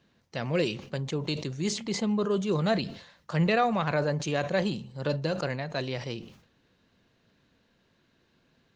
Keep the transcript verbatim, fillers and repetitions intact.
त्यामुळे पंचवटीत वीस डिसेंबर रोजी होणारी खंडेराव महाराजांची यात्राही रद्द करण्यात आली आहे.